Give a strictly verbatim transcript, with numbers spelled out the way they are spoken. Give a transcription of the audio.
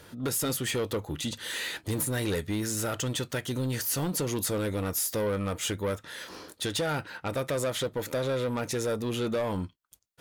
bez sensu się o to kłócić, więc najlepiej jest zacząć od takiego niechcąco rzuconego nad stołem, na przykład: ciocia, a tata zawsze powtarza, że macie za duży dom.